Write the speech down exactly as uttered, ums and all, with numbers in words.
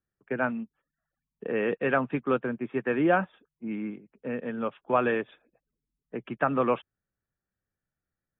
que eran eh, era un ciclo de treinta y siete días y eh, en los cuales, eh, quitando los